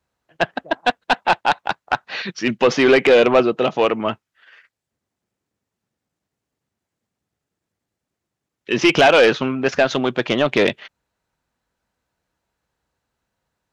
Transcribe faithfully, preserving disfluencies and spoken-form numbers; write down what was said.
Es imposible que duermas de otra forma. Eh, Sí, claro, es un descanso muy pequeño que